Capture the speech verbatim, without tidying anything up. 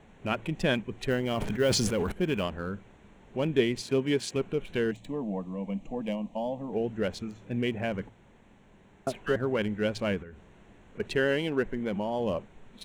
Not content with tearing off the dresses that were fitted on her, one day Sylvia slipped upstairs to her wardrobe and tore down all her old dresses and made havoc. Not her wedding dress either, but tearing and ripping them all up,